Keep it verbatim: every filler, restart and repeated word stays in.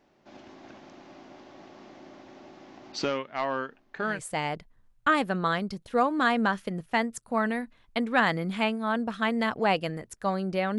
So our current... I said, I've a mind to throw my muff in the fence corner and run and hang on behind that wagon that's going down